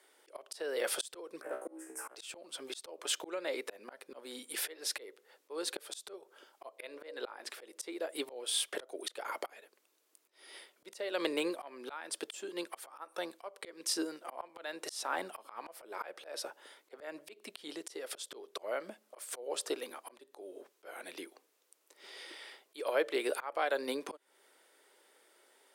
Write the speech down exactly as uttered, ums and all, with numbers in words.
optaget af at forstå den pædagogiske tradition, som vi står på skuldrene af i Danmark, når vi i fællesskab både skal forstå og anvende legens kvaliteter i vores pædagogiske arbejde. Vi taler med Ning om legens betydning og forandring op gennem tiden, og om hvordan design og rammer for legepladser kan være en vigtig kilde til at forstå drømme og forestillinger om det gode børneliv. I øjeblikket arbejder Ning på